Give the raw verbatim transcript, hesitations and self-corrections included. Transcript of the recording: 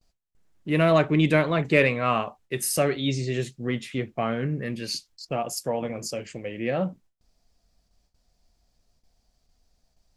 You know, like when you don't like getting up, it's so easy to just reach for your phone and just start scrolling on social media.